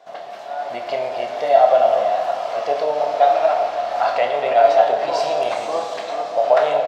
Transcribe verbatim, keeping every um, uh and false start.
bikin kita apa namanya, kita tuh ah kayaknya udah nggak satu visi nih gitu. Pokoknya